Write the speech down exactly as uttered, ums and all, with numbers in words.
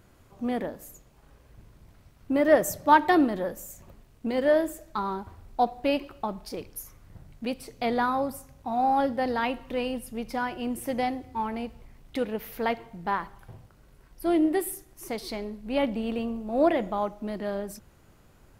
Mirrors. Mirrors. What are mirrors? Mirrors are opaque objects which allows all the light rays which are incident on it to reflect back. So in this session we are dealing more about mirrors.